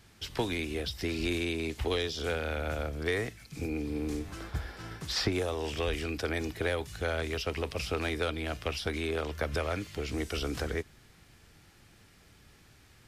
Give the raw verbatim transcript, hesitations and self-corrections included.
es pugui i estigui pues, eh, bé. Mm, si l'Ajuntament creu que jo sóc la persona idònia per seguir al capdavant, pues m'hi presentaré.